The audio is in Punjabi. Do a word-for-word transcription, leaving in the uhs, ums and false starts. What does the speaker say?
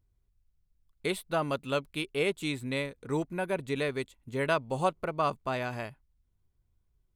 ਇਸ ਦਾ ਮਤਲਬ ਕਿ ਇਹ ਚੀਜ਼ ਨੇ ਰੂਪਨਗਰ ਜ਼ਿਲ੍ਹੇ ਵਿੱਚ ਜਿਹੜਾ ਬਹੁਤ ਪ੍ਰਭਾਵ ਪਾਇਆ ਹੈ।